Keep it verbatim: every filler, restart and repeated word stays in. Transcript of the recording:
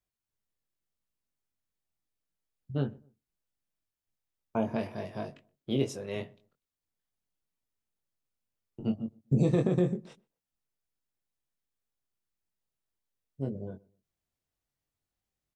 うん。はいはいはいはい。いいですよね。うん。うんうん。